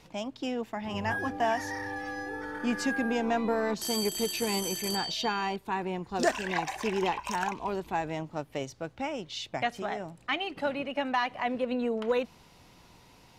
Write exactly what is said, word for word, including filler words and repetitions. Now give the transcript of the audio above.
Thank you for hanging out with us. You too can be a member. Send your picture in if you're not shy. five A M Club K M A X T V dot com or the five A M Club Facebook page. Back Guess to what? you. I need Cody to come back. I'm giving you way